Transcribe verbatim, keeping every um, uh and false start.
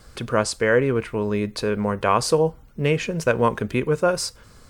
to prosperity, which will lead to more docile nations that won't compete with us.